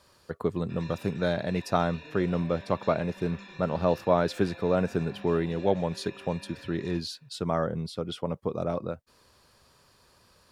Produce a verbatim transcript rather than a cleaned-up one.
equivalent number. I think they're anytime free number. Talk about anything mental health wise, physical, anything that's worrying you. one one six one two three is Samaritan. So I just want to put that out there.